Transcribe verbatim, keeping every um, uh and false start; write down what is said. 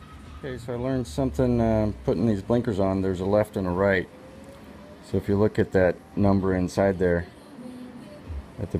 Okay, so I learned something uh, putting these blinkers on. There's a left and a right. So if you look at that number inside there, at the